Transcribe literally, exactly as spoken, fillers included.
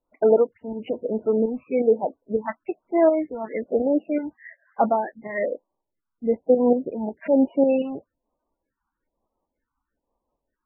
a little page of information. They have they have pictures, they have information about the the things in the country.